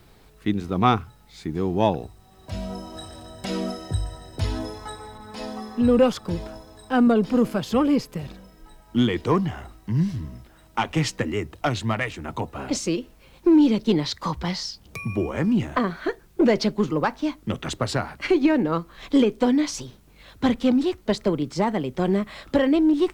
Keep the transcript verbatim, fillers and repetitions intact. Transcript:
Fins demà, si Déu vol. L'horòscop, amb el professor Lester. Letona? Mm, aquesta llet es mereix una copa. Sí, mira quines copes. Bohèmia? Ah, de Txecoslovàquia. No t'has passat? Jo no, Letona sí. Perquè amb llet pasteuritzada Letona prenem llet